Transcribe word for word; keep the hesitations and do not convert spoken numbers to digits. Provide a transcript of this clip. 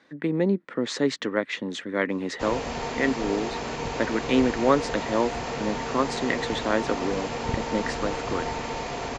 There'd be many precise directions regarding his health and rules that would aim at once at health and at constant exercise of will that makes life good.